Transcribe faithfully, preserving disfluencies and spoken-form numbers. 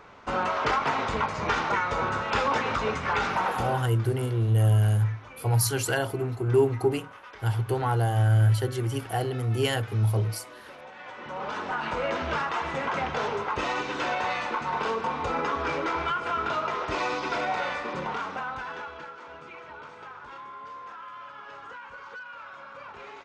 اه هيدوني ال خمستاشر سؤال، اخدهم كلهم كوبي، هحطهم على شات جي بي تي في اقل من دقيقه اكون مخلص.